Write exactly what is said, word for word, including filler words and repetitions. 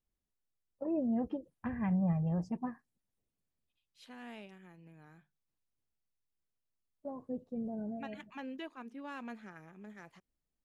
เอ้ยอย่างนี้ก็กินอาหารเหนือเยอะใช่ปะใช่อาหารเหนือเราเคยกินแต่เราไม่มันมันด้วยความที่ว่ามันหามันหาทาน